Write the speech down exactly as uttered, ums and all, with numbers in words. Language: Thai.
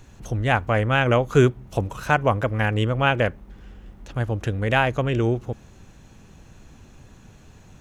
ผมอยากไปมากแล้วคือผมคาดหวังกับงานนี้มากๆแต่ทำไมผมถึงไม่ได้ก็ไม่รู้ผม